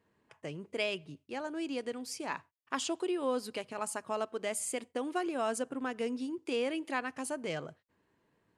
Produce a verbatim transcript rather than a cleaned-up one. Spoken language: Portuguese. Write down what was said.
entregue e ela não iria denunciar. Achou curioso que aquela sacola pudesse ser tão valiosa para uma gangue inteira entrar na casa dela.